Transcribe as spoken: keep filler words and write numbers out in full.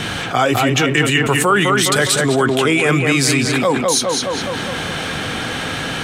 Uh, if you, ju if you prefer, you can just text in the word K M B Z Coats.